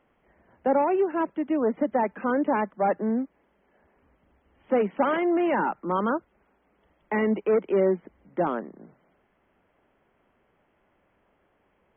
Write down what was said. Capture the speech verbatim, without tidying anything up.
that all you have to do is hit that contact button, say, sign me up, Mama, and it is done.